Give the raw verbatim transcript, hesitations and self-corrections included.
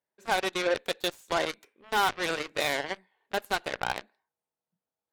how to do it, but just like not really there. That's not their vibe.